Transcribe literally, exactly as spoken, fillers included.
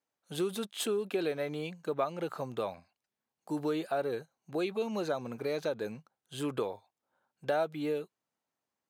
jujutsu गेलेनायनि गोबां रोखोम दं, गुबै आरो बयबो मोजां मोनग्राया जादों जुड', दा बियो